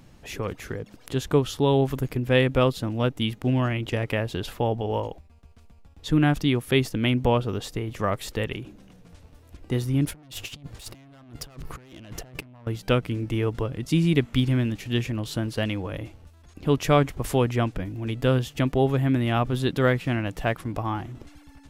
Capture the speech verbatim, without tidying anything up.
short trip. Just go slow over the conveyor belts and let these boomerang jackasses fall below. Soon after, you'll face the main boss of the stage, Rocksteady. There's the infamous Chief stand on the top crate and attack him while he's ducking deal, but it's easy to beat him in the traditional sense anyway. He'll charge before jumping. When he does, jump over him in the opposite direction and attack from behind.